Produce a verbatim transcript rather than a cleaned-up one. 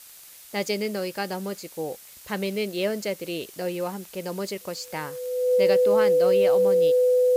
낮에는 너희가 넘어지고 밤에는 예언자들이 너희와 함께 넘어질 것이다. 내가 또한 너희의 어머니